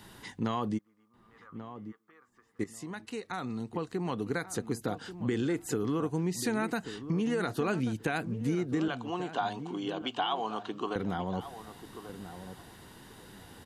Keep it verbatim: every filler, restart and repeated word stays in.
no, di, no, di ma che hanno in qualche modo, grazie a questa bellezza della loro commissionata, migliorato la vita di, della comunità in cui abitavano e che governavano.